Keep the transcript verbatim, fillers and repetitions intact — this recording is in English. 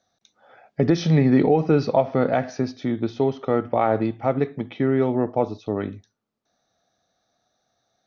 Additionally, the authors offer access to the source code via the public Mercurial repository.